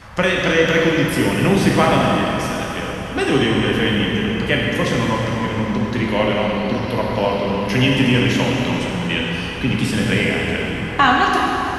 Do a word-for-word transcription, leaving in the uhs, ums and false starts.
Pre, pre, precondizioni, non si parla di essere, è vero. A me devo dire che non frega niente, perché forse non, ho, non, non ti ricordi, non ho un brutto rapporto, non c'è niente di irrisolto, non so come dire. Quindi chi se ne frega? Ah, un altro